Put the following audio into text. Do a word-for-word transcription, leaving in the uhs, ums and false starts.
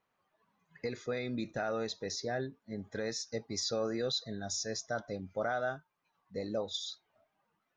Él fue invitado especial en tres episodios en la sexta temporada de Lost.